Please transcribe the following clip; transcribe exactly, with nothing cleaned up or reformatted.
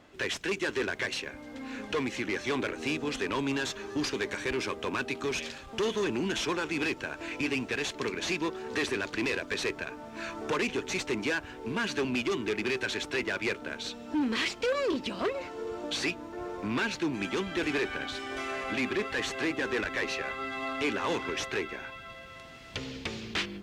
Estrella de la Caixa. Domiciliación de recibos, de nóminas, uso de cajeros automáticos, todo en una sola libreta y de interés progresivo desde la primera peseta. Por ello existen ya más de un millón de libretas Estrella abiertas. ¿Más de un millón? Sí, más de un millón de libretas. Libreta Estrella de la Caixa. El ahorro Estrella.